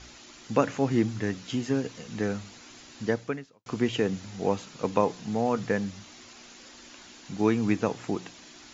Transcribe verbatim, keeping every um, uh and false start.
But for him, the the Japanese occupation was about more than going without food.